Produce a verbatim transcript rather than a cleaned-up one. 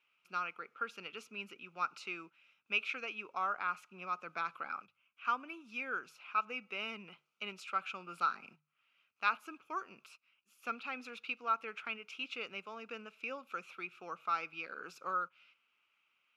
not a great person. It just means that you want to make sure that you are asking about their background. How many years have they been in instructional design? That's important. Sometimes there's people out there trying to teach it and they've only been in the field for three, four, five years, or